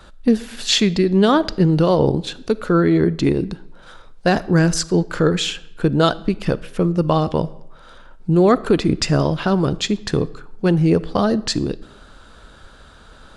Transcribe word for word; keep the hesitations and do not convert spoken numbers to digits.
If she did not indulge, the courier did. That rascal Kirsch could not be kept from the bottle, nor could he tell how much he took when he applied to it.